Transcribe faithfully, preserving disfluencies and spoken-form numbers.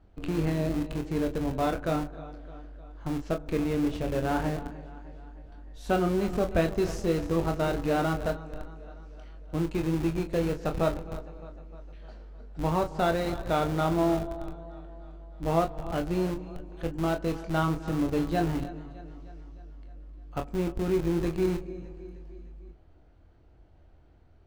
की है, उनकी सीरत मुबारक हम सब के लिए मिसाल राह है। सन उन्नीस सौ पैंतीस से दो हज़ार ग्यारह तक उनकी ज़िंदगी का ये सफ़र बहुत सारे कारनामों, बहुत अजीम खिदमत इस्लाम से मुज़य्यन है। अपनी पूरी ज़िंदगी